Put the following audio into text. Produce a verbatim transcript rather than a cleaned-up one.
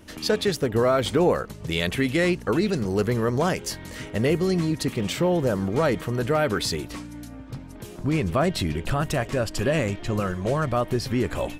such as the garage door, the entry gate, or even the living room lights, enabling you to control them right from the driver's seat. We invite you to contact us today to learn more about this vehicle.